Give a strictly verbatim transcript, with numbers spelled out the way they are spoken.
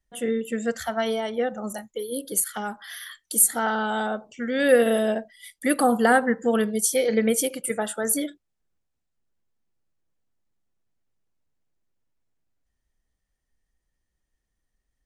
Tu, tu veux travailler ailleurs dans un pays qui sera, qui sera plus, euh, plus convenable pour le métier, le métier que tu vas choisir.